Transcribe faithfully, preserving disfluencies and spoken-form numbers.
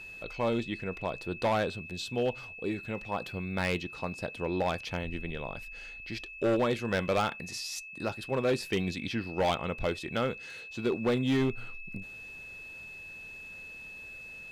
clothes, you can apply it to a diet, something small, or you can apply it to a major concept or a life change within your life. Just always remember that, and just, like, it's one of those things that you just write on a post-it note, so that when you